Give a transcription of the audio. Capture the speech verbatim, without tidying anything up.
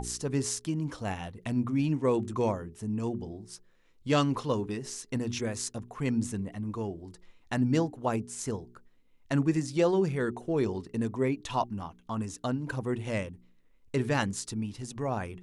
midst of his skin-clad and green-robed guards and nobles, young Clovis, in a dress of crimson and gold and milk-white silk, and with his yellow hair coiled in a great topknot on his uncovered head, advanced to meet his bride.